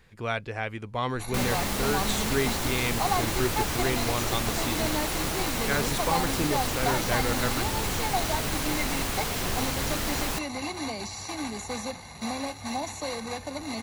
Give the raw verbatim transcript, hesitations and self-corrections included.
Glad to have you. The Bombers win their third straight game to improve to three and one on the season. Guys, this Bomber team looks better and better every week. Ama da çok teşekkür edelim ve şimdi sözü Melek Mossa'ya bırakalım.